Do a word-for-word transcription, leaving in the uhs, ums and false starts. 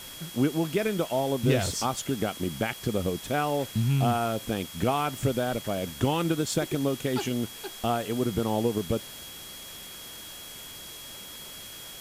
We, we'll get into all of this. Yes. Oscar got me back to the hotel. Mm-hmm. Uh, thank God for that. If I had gone to the second location, uh, it would have been all over. But